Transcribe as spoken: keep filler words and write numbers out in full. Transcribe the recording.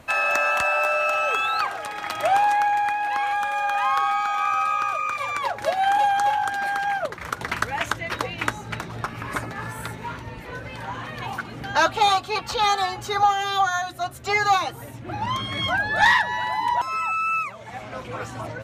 Okay, keep chanting. Two more hours. Let's do this.